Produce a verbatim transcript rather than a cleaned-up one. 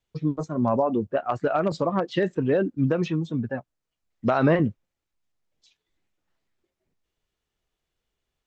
مثلا مع بعض وبتاع. اصل انا بصراحه شايف الريال ده مش الموسم بتاعه، بامانه.